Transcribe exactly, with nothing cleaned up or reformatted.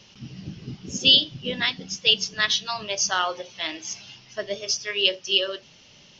See United States National Missile Defense for the history of D O D.